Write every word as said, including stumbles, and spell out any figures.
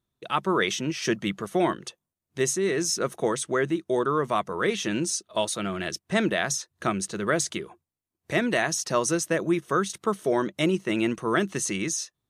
the operation should be performed. This is, of course, where the order of operations, also known as PEMDAS, comes to the rescue. PEMDAS tells us that we first perform anything in parentheses,